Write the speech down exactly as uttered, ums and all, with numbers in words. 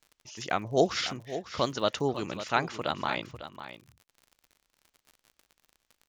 sich am Hoch'schen Konservatorium in Frankfurt am Main.